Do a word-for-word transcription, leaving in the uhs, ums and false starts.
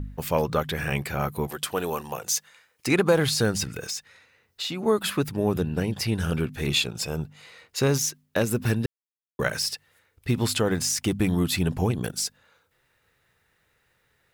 We'll follow Doctor Hancock over twenty-one months to get a better sense of this. She works with more than nineteen hundred patients and says as the pandemic progressed, people started skipping routine appointments.